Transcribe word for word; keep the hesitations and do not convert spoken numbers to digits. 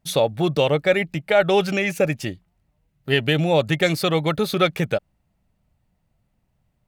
ସବୁ ଦରକାରୀ ଟିକା ଡୋଜ୍ ନେଇସାରିଚି । ଏବେ ମୁଁ ଅଧିକାଂଶ ରୋଗଠୁ ସୁରକ୍ଷିତ ।